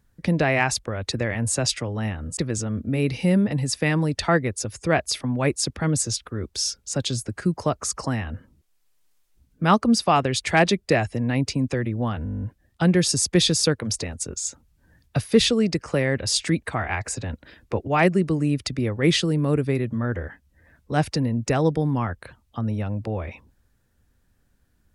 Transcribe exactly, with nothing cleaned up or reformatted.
American diaspora to their ancestral lands. Activism made him and his family targets of threats from white supremacist groups, such as the Ku Klux Klan. Malcolm's father's tragic death in nineteen thirty-one, under suspicious circumstances, officially declared a streetcar accident, but widely believed to be a racially motivated murder, left an indelible mark on the young boy.